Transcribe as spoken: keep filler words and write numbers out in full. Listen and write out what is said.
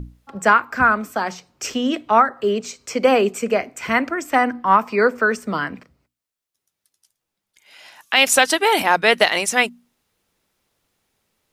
dot com slash T R H today to get ten percent off your first month. I have such a bad habit that anytime I